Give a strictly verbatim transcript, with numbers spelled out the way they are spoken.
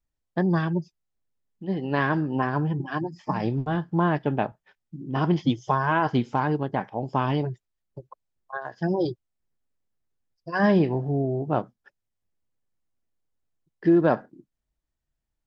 แล้วน้ำมันเรื่องน้ำน้ำน้ำมันใสมากมากจนแบบน้ำเป็นสีฟ้าสีฟ้าคือมาจากท้องฟ้าที่มันมาใช่ใช่โอ้โหแบบคือแบบ